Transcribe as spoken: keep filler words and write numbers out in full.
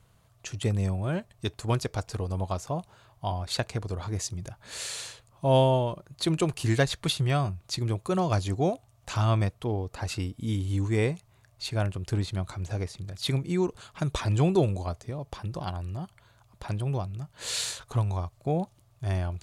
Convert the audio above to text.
주제 내용을 이제 두 번째 파트로 넘어가서 어, 시작해 보도록 하겠습니다. 어, 지금 좀 길다 싶으시면 지금 좀 끊어 가지고 다음에 또 다시 이 이후에 시간을 좀 들으시면 감사하겠습니다. 지금 이후로 한 반 정도 온 것 같아요. 반도 안 왔나? 반 정도 왔나? 그런 것 같고, 네, 아무튼